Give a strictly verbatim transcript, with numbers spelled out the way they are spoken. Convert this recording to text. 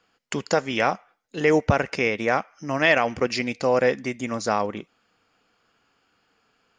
Tuttavia, l'Euparkeria non era un progenitore dei dinosauri.